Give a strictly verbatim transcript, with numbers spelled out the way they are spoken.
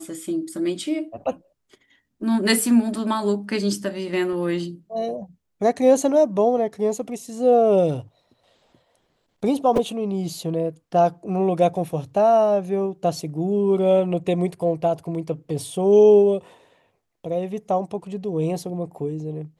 assim, principalmente no- nesse mundo maluco que a gente tá vivendo hoje. É, para criança não é bom, né? Criança precisa, principalmente no início, né? Tá num lugar confortável, tá segura, não ter muito contato com muita pessoa, para evitar um pouco de doença, alguma coisa, né?